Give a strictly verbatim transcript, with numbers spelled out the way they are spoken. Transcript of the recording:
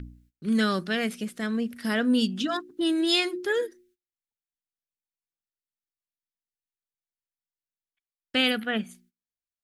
No, pero es que está muy caro. Millón quinientos. Pero pues.